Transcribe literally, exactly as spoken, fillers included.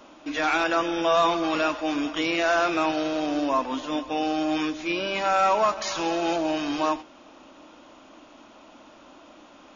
جعل الله لكم قياما وارزقوهم فيها واكسوهم